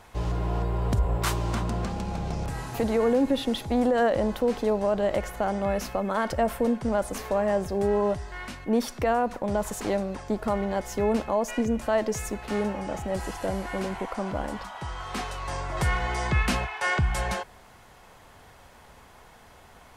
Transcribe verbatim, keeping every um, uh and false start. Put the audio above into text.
Für die Olympischen Spiele in Tokio wurde extra ein neues Format erfunden, was es vorher so nicht gab. Und das ist eben die Kombination aus diesen drei Disziplinen und das nennt sich dann Olympic Combined.